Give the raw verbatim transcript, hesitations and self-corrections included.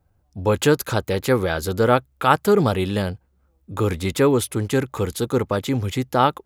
बचत खात्याच्या व्याजदराक कातर मारिल्ल्यान गरजेच्या वस्तूंचेर खर्च करपाची म्हजी तांक